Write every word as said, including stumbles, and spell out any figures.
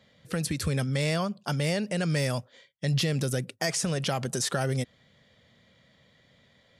difference between a man, a man and a male, and Jim does an excellent job at describing it.